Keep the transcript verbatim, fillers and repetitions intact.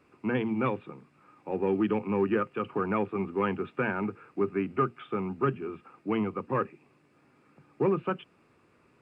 named Nelson, although we don't know yet just where Nelson's going to stand with the Dirksen Bridges wing of the party. Well, as such